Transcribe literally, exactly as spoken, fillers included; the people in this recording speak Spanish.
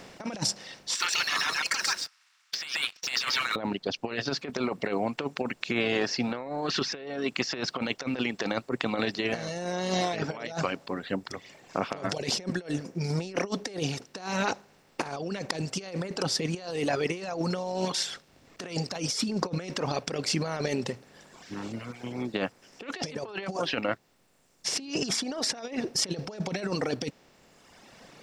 cámaras son inalámbricas. Sí, son inalámbricas. Por eso es que te lo pregunto, porque si no sucede de que se desconectan del internet porque no les llega ah, el Wi-Fi, por ejemplo. Ajá. Por ejemplo, el, mi router está a una cantidad de metros, sería de la vereda unos treinta y cinco metros aproximadamente. Mm, ya. Yeah. Creo que Pero sí podría pu- funcionar. Sí, y si no, ¿sabes? Se le puede poner un repetidor